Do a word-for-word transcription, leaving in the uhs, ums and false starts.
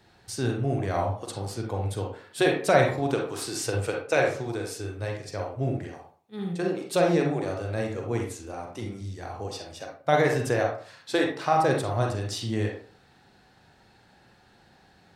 是幕僚或从事工作，所以在乎的不是身份，在乎的是那个叫幕僚，嗯，就是你专业幕僚的那个位置啊、定义啊或想象，大概是这样。所以他在转换成企业